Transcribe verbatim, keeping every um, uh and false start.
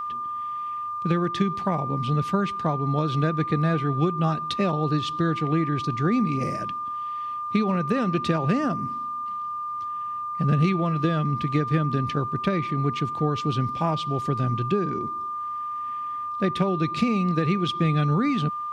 But there were two problems. And the first problem was Nebuchadnezzar would not tell his spiritual leaders the dream he had. He wanted them to tell him. And then he wanted them to give him the interpretation, which of course was impossible for them to do. They told the king that he was being unreasonable.